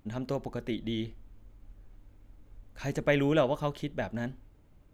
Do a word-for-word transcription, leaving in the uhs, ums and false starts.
ทำตัวปกติดีใครจะไปรู้หรอว่าเขาคิดแบบนั้น